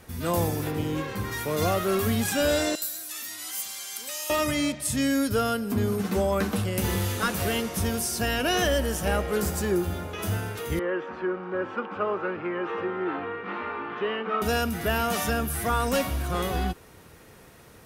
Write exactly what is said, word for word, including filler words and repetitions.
No need for other reasons. Glory to the newborn King. I drink to Santa and his helpers too. Here's to mistletoes and here's to you. Jingle them bells and frolic come.